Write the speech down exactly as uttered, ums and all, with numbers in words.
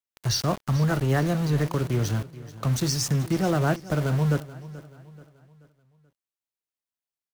Açò amb una rialla misericordiosa, com si se sentira elevat per damunt de